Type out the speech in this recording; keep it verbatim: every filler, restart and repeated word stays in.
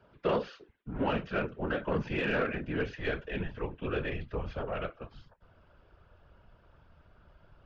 Dos, muestran una considerable diversidad en la estructura de estos aparatos.